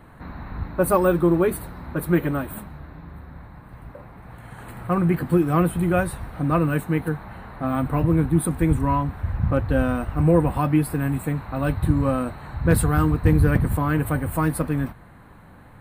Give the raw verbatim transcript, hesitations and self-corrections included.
Let's not let it go to waste. Let's make a knife. I'm going to be completely honest with you guys. I'm not a knife maker. Uh, I'm probably going to do some things wrong, but uh, I'm more of a hobbyist than anything. I like to uh, mess around with things that I can find. If I can find something that